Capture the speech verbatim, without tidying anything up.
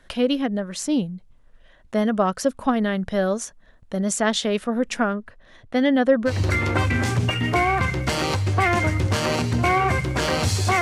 Katie had never seen. Then a box of quinine pills, then a sachet for her trunk, then another brick.